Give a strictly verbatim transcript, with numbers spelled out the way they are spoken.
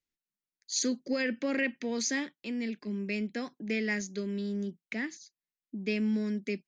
Su cuerpo reposa en el convento de las dominicas de Montepío.